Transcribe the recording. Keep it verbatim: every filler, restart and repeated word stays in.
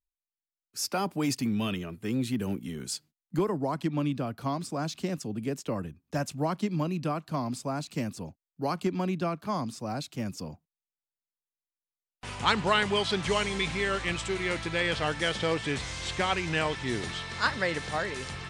Stop wasting money on things you don't use. Go to rocketmoney.com slash cancel to get started. That's rocketmoney.com slash cancel. rocketmoney.com slash cancel. I'm Brian Wilson. Joining me here in studio today as our guest host is Scotty Nell Hughes. I'm ready to party.